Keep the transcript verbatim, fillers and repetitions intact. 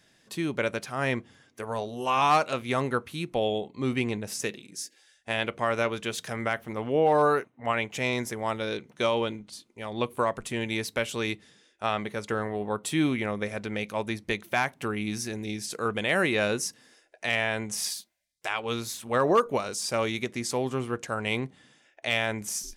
too. But at the time, there were a lot of younger people moving into cities. And a part of that was just coming back from the war, wanting change. They wanted to go and, you know, look for opportunity, especially um, because during World War Two, you know, they had to make all these big factories in these urban areas. And that was where work was. So you get these soldiers returning, and